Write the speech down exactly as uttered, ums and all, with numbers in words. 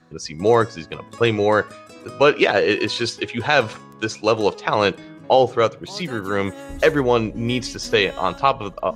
to see more because he's going to play more. But yeah, it, it's just if you have this level of talent all throughout the receiver room, everyone needs to stay on top of uh,